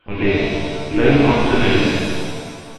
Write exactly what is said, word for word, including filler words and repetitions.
Okay, learn afternoon.